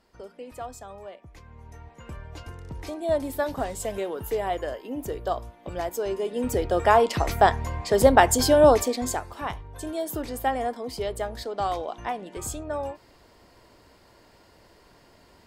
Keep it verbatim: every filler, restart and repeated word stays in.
和黑椒香味。今天的第三款献给我最爱的鹰嘴豆，我们来做一个鹰嘴豆咖喱炒饭。首先把鸡胸肉切成小块，今天素质三连的同学将收到我爱你的心哦。